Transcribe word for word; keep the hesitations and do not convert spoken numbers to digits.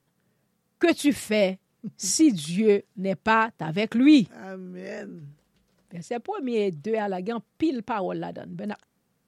que tu fais si Dieu n'est pas avec lui? Amen. Verset premier et deux à la gagne pile parole là-dedans. Ben,